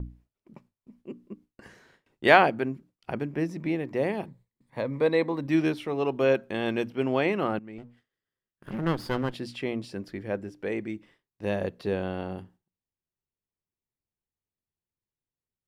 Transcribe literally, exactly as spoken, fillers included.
Yeah, I've been I've been busy being a dad. Haven't been able to do this for a little bit, and it's been weighing on me. I don't know, so much has changed since we've had this baby that uh